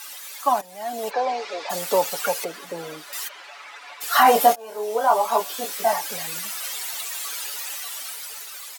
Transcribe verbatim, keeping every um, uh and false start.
ก่อนหน้านี้ก็เลยทำตัวปกติดีใครจะไปรู้ล่ะว่าเขาคิดแบบนั้น